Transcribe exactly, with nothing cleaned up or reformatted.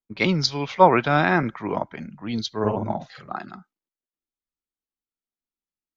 Gainesville, Florida and grew up in Greensboro, North Carolina.